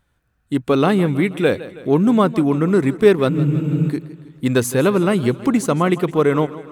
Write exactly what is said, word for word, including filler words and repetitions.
இப்பல்லாம் என் வீட்ல ஒன்னு மாத்தி ஒன்னுன்னு ரிப்பேர் வந்து, இந்த செலவெல்லாம் எப்படி சமாளிக்கப் போறேனோ!